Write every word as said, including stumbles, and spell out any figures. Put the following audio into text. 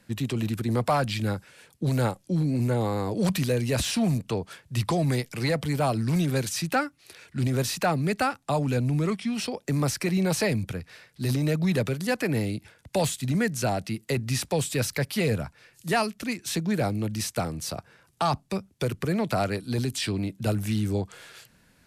i titoli di prima pagina, una, una utile riassunto di come riaprirà l'università, l'università a metà, aule a numero chiuso e mascherina sempre, le linee guida per gli atenei, posti dimezzati e disposti a scacchiera, gli altri seguiranno a distanza, app per prenotare le lezioni dal vivo.